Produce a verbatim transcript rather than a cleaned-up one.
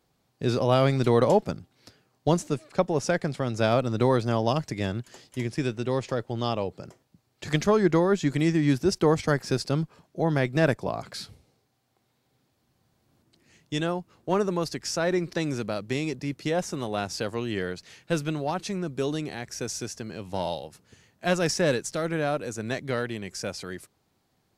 is allowing the door to open. Once the couple of seconds runs out and the door is now locked again, you can see that the door strike will not open. To control your doors, you can either use this door strike system or magnetic locks. You know, one of the most exciting things about being at D P S in the last several years has been watching the building access system evolve. As I said, it started out as a NetGuardian accessory